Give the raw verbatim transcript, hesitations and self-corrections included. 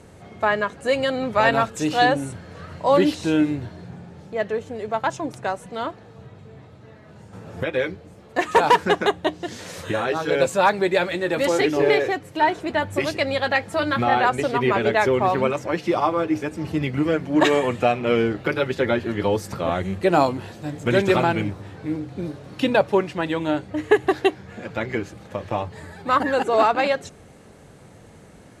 Weihnachtssingen, Weihnachtsstress und Wichteln. Ja, durch einen Überraschungsgast, ne? Wer denn? Ja, ja ich, äh, das sagen wir dir am Ende der wir Folge. Wir schicken noch. dich jetzt gleich wieder zurück ich, in die Redaktion. Nachher nein, darfst du noch mal wiederkommen. Ich überlasse euch die Arbeit, ich setze mich hier in die Glühweinbude und dann äh, könnt ihr mich da gleich irgendwie raustragen. Genau, dann gönn dir mal einen, einen Kinderpunsch, mein Junge. Ja, danke, Papa. Machen wir so, aber jetzt